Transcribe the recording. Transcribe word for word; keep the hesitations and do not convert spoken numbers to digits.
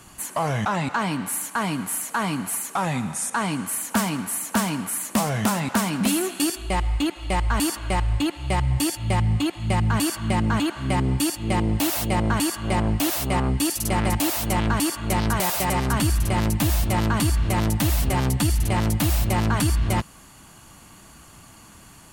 Eins, eins, eins, eins, eins, eins, eins, eins, eins. Wien, Ida, Ida, Ida, Ida, Ida, Ida, Ida, Ida, Ida, Ida, Ida, Ida, Ida, Ida, Ida, Ida, Ida, Ida, Ida, Ida.